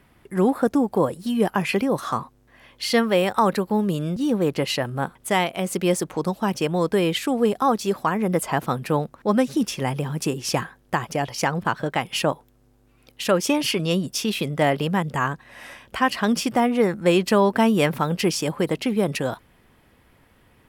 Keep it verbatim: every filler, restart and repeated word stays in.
如何度过一月二十六号？身为澳洲公民意味着什么？在 S B S 普通话节目对数位澳籍华人的采访中，我们一起来了解一下大家的想法和感受。首先是年已七旬的黎曼达，他长期担任维州肝炎防治协会的志愿者。